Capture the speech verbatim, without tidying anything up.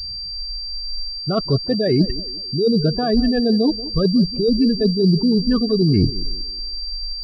నా కొత్త డైట్ నేను గత ఐదు నెలల్లో పది కేజీలు తగ్గేందుకు ఉపయోగపడింది.